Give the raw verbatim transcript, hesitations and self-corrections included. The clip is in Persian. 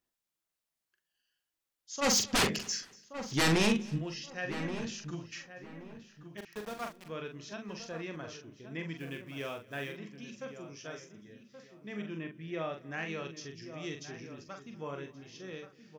ساسپکت یعنی مشتری مشکوک. ابتدا وقتی وارد میشن مشتری مشکوکه، نمیدونه بیاد نیاد، این قیف فروش هست دیگه، نمیدونه بیاد نیاد، چجوریه چجوریه. وقتی وارد میشه